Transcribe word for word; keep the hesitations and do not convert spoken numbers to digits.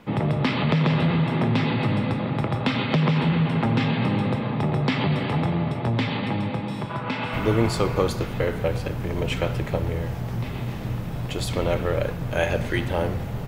Living so close to Fairfax, I pretty much got to come here just whenever I, I had free time.